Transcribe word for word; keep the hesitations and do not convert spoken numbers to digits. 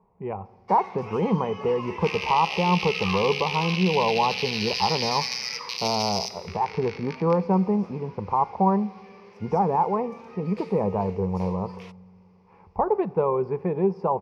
Yeah, that's the dream right there. You put the top down, put some road behind you while watching, I don't know, uh, Back to the Future or something, eating some popcorn. You die that way? Yeah, you could say I died doing what I love. Part of it, though, is if it is self